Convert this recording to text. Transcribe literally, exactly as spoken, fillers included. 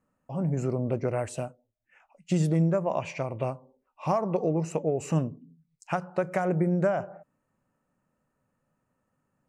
Allahın hüzurunda görərsə, gizlində və aşkarda, harda olursa olsun, hətta qəlbində